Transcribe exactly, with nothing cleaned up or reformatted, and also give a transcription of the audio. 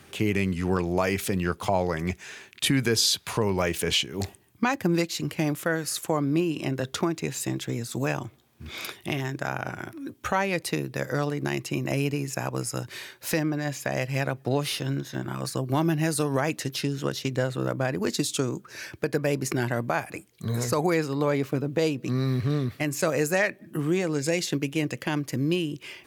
dedicating your life and your calling to this pro-life issue? My conviction came first for me in the twentieth century as well. And uh, prior to the early nineteen eighties, I was a feminist. I had had abortions, and I was a woman has a right to choose what she does with her body, which is true, but the baby's not her body. Mm-hmm. So where's the lawyer for the baby? Mm-hmm. And so as that realization began to come to me,